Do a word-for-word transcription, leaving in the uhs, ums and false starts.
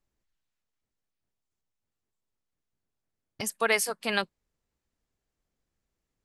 Es por eso que no